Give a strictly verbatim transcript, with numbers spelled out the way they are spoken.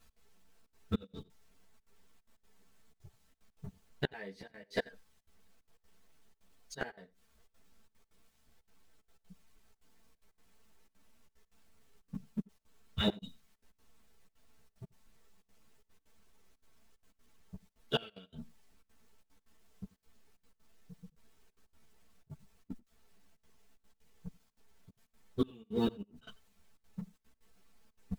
ใช่ใช่ใช่ใช่อืมเอออืมอืม